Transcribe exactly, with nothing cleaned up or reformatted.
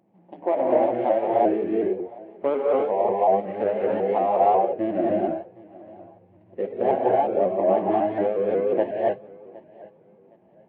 First of all, I'm saying how to do if that happens, I'm not going to